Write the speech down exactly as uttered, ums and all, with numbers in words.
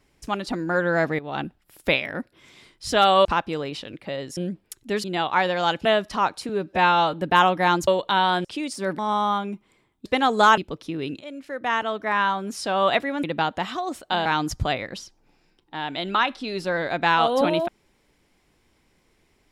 wanted to murder everyone. Fair. So population, because there's, you know, are there a lot of people have talked to about the battlegrounds? So um, queues are long. There's been a lot of people queuing in for battlegrounds. So everyone's worried about the health of rounds players. Um, and my queues are about oh. twenty-five.